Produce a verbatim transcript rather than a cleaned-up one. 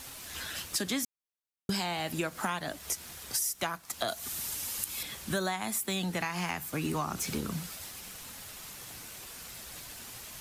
So just have your product stocked up. The last thing that I have for you all to do